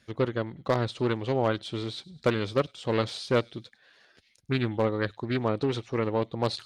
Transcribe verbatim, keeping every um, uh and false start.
kõrgem kahes suurimas omavalitsuses Tallinnas ja Tartus olles seatud miinimumpalga ehk kui viimane tõuseb, suureneb automaatselt